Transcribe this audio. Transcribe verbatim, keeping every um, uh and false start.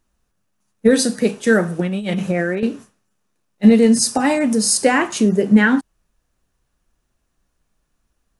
Here's a picture of Winnie and Harry, and it inspired the statue that now